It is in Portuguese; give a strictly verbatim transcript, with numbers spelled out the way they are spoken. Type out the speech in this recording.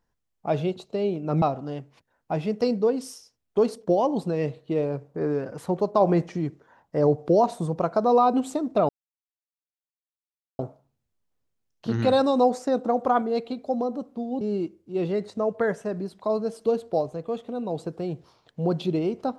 A gente tem, na Claro, né? A gente tem dois, dois polos, né? Que é, é, são totalmente é, opostos, um para cada lado, e um centrão. Que Uhum. querendo ou não, o centrão para mim é quem comanda tudo. E, e a gente não percebe isso por causa desses dois polos, né? Que hoje, querendo ou não, você tem uma direita